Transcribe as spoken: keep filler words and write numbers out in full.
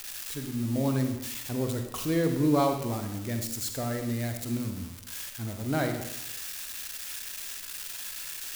in the morning and was a clear blue outline against the sky in the afternoon, and of a night